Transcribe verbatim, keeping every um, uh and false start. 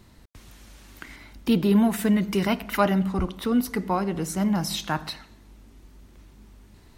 Die Demo findet direkt vor dem Produktionsgebäude des Senders statt.